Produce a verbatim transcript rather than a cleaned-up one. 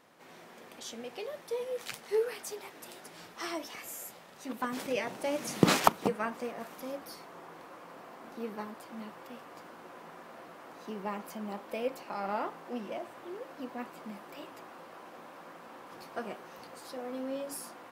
I should make an update. Who wants an update? Oh yes. You want the update? You want the update? You want an update? You want an update? Huh? Oh yes. You want an update? Okay. So anyways.